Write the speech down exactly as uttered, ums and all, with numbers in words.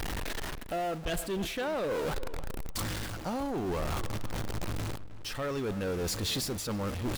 Uh, Best in Show. Oh, uh, Charlie would know this because she said someone who